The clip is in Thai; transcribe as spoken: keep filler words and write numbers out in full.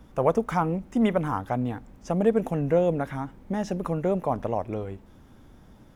แต่ว่าทุกครั้งที่มีปัญหากันเนี่ยฉันไม่ได้เป็นคนเริ่มนะคะแม่ฉันเป็นคนเริ่มก่อนตลอดเลย